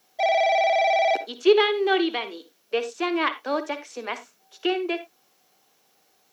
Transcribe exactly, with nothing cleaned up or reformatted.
いちばん乗り場に列車が到着します。危険です。